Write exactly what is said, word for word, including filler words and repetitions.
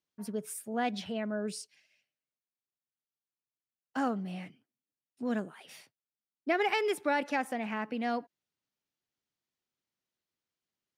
with sledgehammers. Oh man, what a life. Now I'm going to end this broadcast on a happy note.